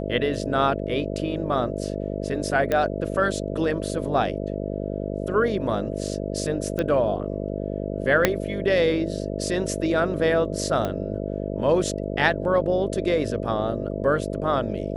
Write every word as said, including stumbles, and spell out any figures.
It is not eighteen months since I got the first glimpse of light. Three months since the dawn. Very few days since the unveiled sun, most admirable to gaze upon, burst upon me.